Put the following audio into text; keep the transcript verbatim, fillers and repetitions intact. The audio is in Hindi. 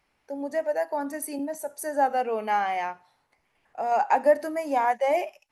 तो मुझे पता है कौन से सीन में सबसे ज्यादा रोना आया। अ, अगर तुम्हें याद है,